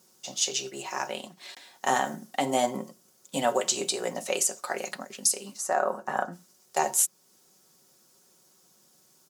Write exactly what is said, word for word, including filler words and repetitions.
should you be having? Um, and then, you know, what do you do in the face of cardiac emergency? So um, that's